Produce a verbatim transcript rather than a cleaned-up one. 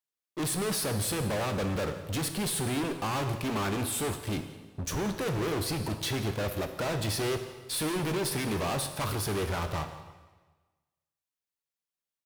اس میں سب سے بڑا بندر جس کی سرین آگ کی مانند سرخ تھی جھولتے ہوئے اسی گچھے کی طرف لپکا جسے سریندری سری نواس فخر سے دیکھ رہا تھا.